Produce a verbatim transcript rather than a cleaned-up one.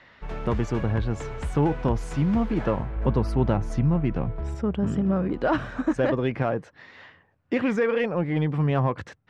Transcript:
Da bist du, da hast du es. So, da sind wir wieder. Oder so, da sind wir wieder. So, da sind wir wieder. Severin. Ich bin Severin und gegenüber von mir hockt